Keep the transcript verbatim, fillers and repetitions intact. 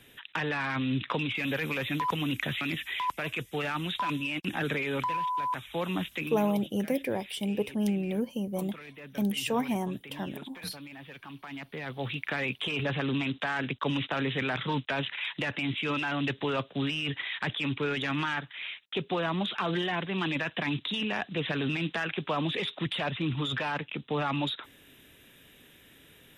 a la um, Comisión de Regulación de Comunicaciones para que podamos también alrededor de las plataformas flow in either direction between New Haven and Shoreham terminals. Pero también hacer campaña pedagógica de qué es la salud mental, de cómo establecer las rutas de atención, a dónde puedo acudir, a quién puedo llamar, que podamos hablar de manera tranquila de salud mental, que podamos escuchar sin juzgar, que podamos